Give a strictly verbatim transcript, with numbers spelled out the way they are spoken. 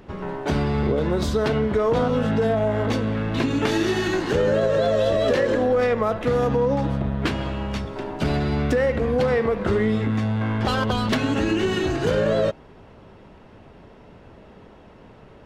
When the sun goes down, take away my troubles, take away my grief.